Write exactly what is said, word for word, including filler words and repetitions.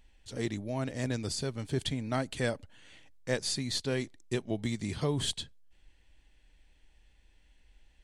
eighty-one, and in the seven fifteen nightcap at C-State, it will be the host